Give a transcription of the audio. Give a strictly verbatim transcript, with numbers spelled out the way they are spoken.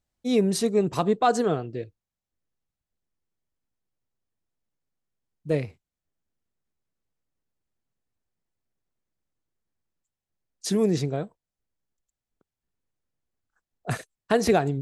이 음식은 밥이 빠지면 안 돼요. 네. 질문이신가요? 한식 아닙니다.